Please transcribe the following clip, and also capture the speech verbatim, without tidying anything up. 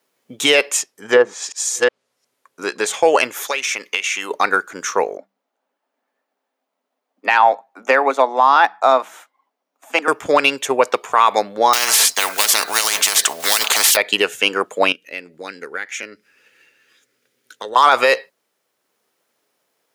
get this this whole inflation issue under control. Now, there was a lot of finger pointing to what the problem was. There wasn't really just one consecutive finger point in one direction. A lot of it